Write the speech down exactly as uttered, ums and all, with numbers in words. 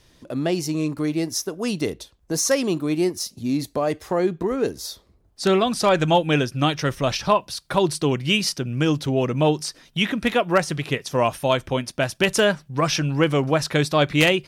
amazing ingredients that we did. The same ingredients used by pro brewers. So alongside the Malt Miller's nitro-flushed hops, cold-stored yeast and milled-to-order malts, you can pick up recipe kits for our five points Best Bitter, Russian River West Coast I P A